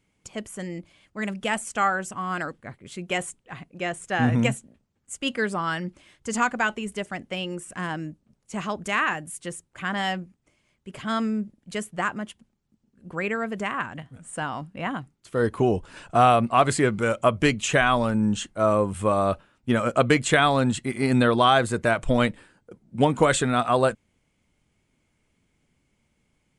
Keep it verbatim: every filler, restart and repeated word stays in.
tips, and we're going to have guest stars on, or actually guest guest uh, mm-hmm. guest speakers on to talk about these different things um, to help dads just kind of become just that much greater of a dad. So, yeah. It's very cool. Um, obviously, a, a big challenge of, uh, you know, a big challenge in their lives at that point. One question, and I'll let